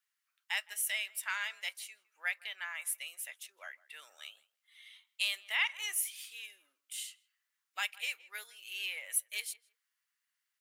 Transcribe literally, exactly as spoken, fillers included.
at the same time that you recognize things that you are doing. And that is huge. Like, it really is. It's